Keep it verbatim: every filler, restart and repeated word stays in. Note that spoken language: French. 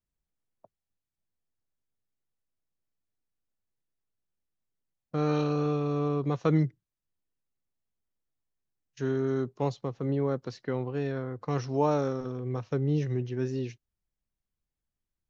Euh, ma famille. Je pense ma famille, ouais, parce qu'en vrai, euh, quand je vois euh, ma famille, je me dis, vas-y, je,